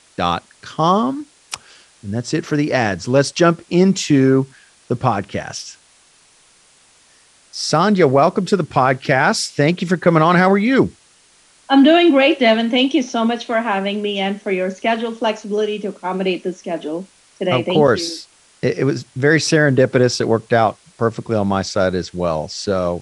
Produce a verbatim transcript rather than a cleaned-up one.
dot com. And that's it for the ads. Let's jump into the podcast. Sandhya, welcome to the podcast. Thank you for coming on. How are you? I'm doing great, Devin. Thank you so much for having me and for your schedule flexibility to accommodate the schedule today. Of Thank course. You. It, it was very serendipitous. It worked out perfectly on my side as well. So